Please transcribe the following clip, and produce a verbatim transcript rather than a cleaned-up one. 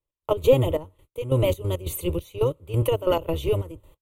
El gènere té només una distribució dintre de la regió mediterrània.